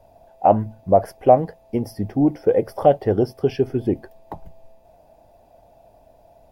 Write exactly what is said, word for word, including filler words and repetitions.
am Max-Planck-Institut für extraterrestrische Physik.